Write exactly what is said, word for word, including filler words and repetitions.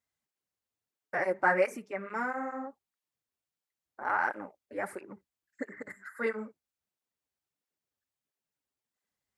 Eh, Pavés y quién más. Ah, no, ya fuimos. Fuimos.